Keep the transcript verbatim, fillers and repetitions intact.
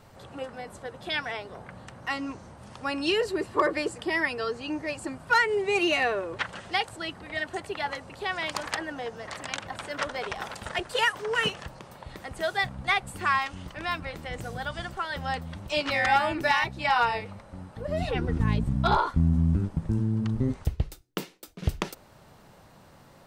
movements for the camera angle. And when used with four basic camera angles, you can create some fun video. Next week, we're going to put together the camera angles and the movement to make a simple video. I can't wait! Until the next time, remember, there's a little bit of Hollywood in your own backyard. The camera guys. Ugh!